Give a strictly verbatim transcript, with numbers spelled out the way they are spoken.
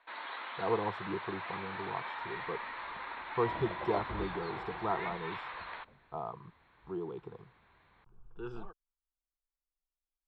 That would also be a pretty fun one to watch too. But first pick definitely goes to Flatliners, um, Reawakening. This is